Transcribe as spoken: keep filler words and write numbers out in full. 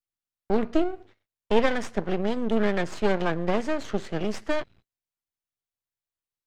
Últim era l'establiment d'una nació irlandesa socialista